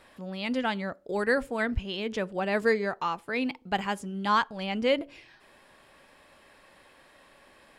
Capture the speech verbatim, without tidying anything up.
landed on your order form page of whatever you're offering, but has not landed